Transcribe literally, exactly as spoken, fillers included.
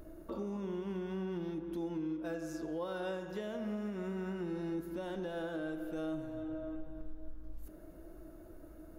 كنتم أزواجا ثلاثة